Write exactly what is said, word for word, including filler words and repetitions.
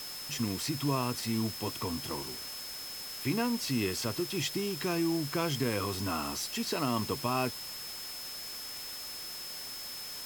situáciu pod kontrolu. Financie sa totiž týkajú každého z nás, či sa nám to páči.